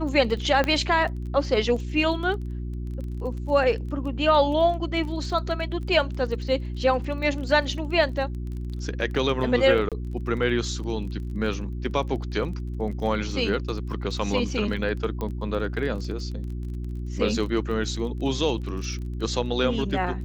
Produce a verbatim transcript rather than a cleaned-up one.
noventa, tu já vês cá, ou seja, o filme foi progrediu ao longo da evolução também do tempo, estás a perceber? Já é um filme mesmo dos anos noventa. Sim, é que eu lembro-me maneira... de ver o primeiro e o segundo, tipo, mesmo, tipo há pouco tempo, com, com olhos sim. de ver, estás a ver? Porque eu só me lembro de Terminator quando era criança, e assim. Sim. Mas eu vi o primeiro e o segundo. Os outros, eu só me lembro, yeah. tipo,